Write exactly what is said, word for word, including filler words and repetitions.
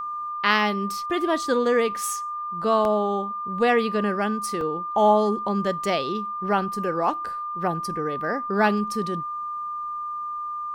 And pretty much the lyrics go, where are you gonna run to? All on the day, run to the rock, run to the river, run to the